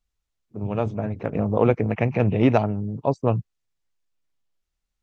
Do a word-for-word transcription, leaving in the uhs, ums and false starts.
بالمناسبة يعني كان يعني بقول لك المكان كان بعيد عن أصلا.